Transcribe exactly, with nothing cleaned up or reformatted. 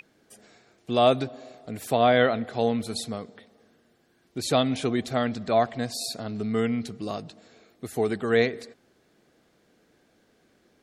Blood and fire and columns of smoke. The sun shall be turned to darkness and the moon to blood before the great